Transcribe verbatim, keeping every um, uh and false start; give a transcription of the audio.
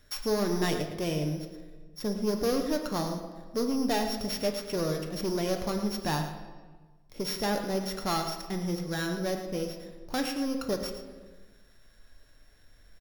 full on night of dames. Sophia obeyed her call, moving best to sketch George as he lay upon his back, his stout legs crossed and his round red face partially eclipsed